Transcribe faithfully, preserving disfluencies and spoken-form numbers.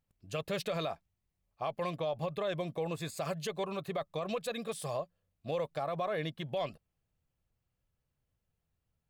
ଯଥେଷ୍ଟ ହେଲା! ଆପଣଙ୍କ ଅଭଦ୍ର ଏବଂ କୌଣସି ସାହାଯ୍ୟ କରୁନଥିବା କର୍ମଚାରୀଙ୍କ ସହ ମୋର କାରବାର ଏଣିକି ବନ୍ଦ।